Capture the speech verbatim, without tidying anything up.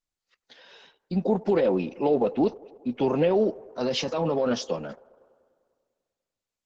Incorporeu-hi l'ou batut i torneu-ho a deixatar una bona estona.